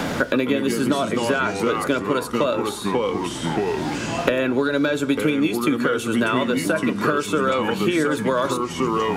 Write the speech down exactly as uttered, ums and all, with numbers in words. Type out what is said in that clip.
And again, this is not exact, but it's going to put us close. And we're going to measure between these two cursors now. The second cursor over here is where our